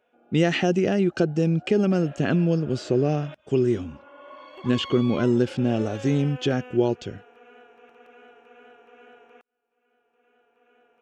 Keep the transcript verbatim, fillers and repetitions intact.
مياه هادئة يقدم كلمة للتأمل والصلاة كل يوم. نشكر مؤلفنا العظيم جاك والتر.